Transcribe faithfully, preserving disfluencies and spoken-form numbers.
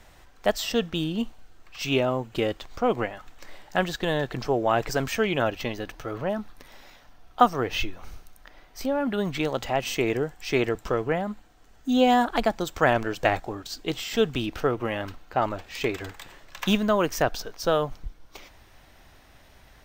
that should be G L get program. I'm just going to control Y because I'm sure you know how to change that to program. Other issue. See how I'm doing G L attach shader, shader program? Yeah, I got those parameters backwards. It should be program, comma, shader, even though it accepts it. So